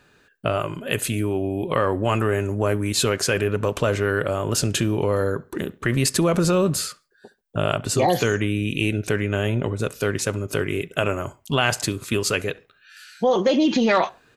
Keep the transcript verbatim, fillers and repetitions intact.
Um, if you are wondering why we so excited about Pleasure, uh, listen to our previous two episodes, uh, episode yes. thirty-eight and thirty-nine, or was that thirty-seven and thirty-eight? I don't know. Last two feels like it. Well, they need to hear